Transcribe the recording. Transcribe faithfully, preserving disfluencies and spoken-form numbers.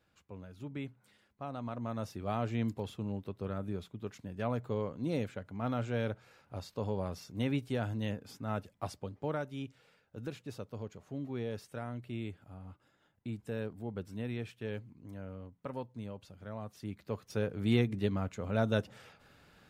už plné zuby. Pána Marmana si vážim, posunul toto rádio skutočne ďaleko. Nie je však manažér a z toho vás nevyťahne, snáď aspoň poradí. Držte sa toho, čo funguje, stránky a í té vôbec neriešte. Prvotný obsah relácií, kto chce, vie, kde má čo hľadať.